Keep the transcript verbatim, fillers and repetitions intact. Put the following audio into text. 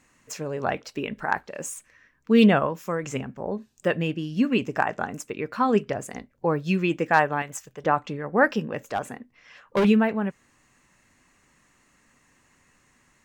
it's really like to be in practice. We know, for example, that maybe you read the guidelines, but your colleague doesn't, or you read the guidelines, but the doctor you're working with doesn't, or you might want to